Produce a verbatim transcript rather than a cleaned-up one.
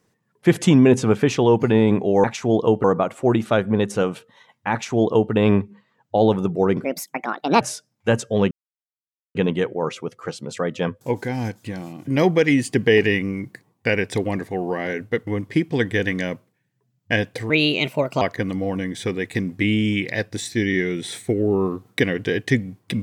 fifteen minutes of official opening or actual open, or about forty-five minutes of actual opening, all of the boarding groups are gone. And that's that's only going to get worse with Christmas, right, Jim? Oh, God, yeah. Nobody's debating that it's a wonderful ride, but when people are getting up at three and four o'clock in the morning so they can be at the studios for, you know, to, to